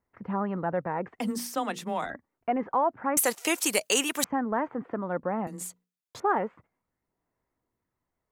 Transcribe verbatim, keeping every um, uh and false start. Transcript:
Italian leather bags, and so much more. And is all priced at fifty to eighty percent less than similar brands. Plus,